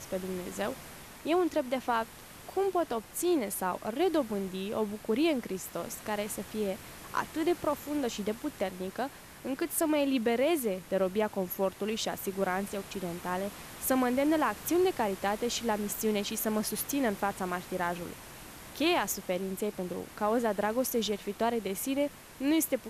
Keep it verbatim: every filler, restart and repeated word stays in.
pe Dumnezeu, eu întreb de fapt cum pot obține sau redobândi o bucurie în Hristos care să fie atât de profundă și de puternică, încât să mă elibereze de robia confortului și a siguranței occidentale, să mă îndemne la acțiuni de caritate și la misiune și să mă susțină în fața martirajului. Cheia suferinței pentru cauza dragostei jertfitoare de sine nu este